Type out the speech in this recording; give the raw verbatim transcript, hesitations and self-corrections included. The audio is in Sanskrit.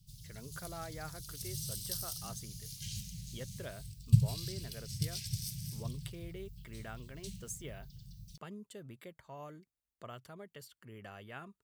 शृङ्खलायाः कृते सज्जः आसीत्, यत्र बाम्बेनगरस्य वङ्खेडेक्रीडाङ्गणे तस्य पञ्चविकेट्हाल् प्रथमटेस्ट्क्रीडायां